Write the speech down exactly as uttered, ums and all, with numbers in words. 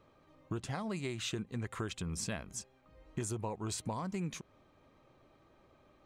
Retaliation in the Christian sense is about responding to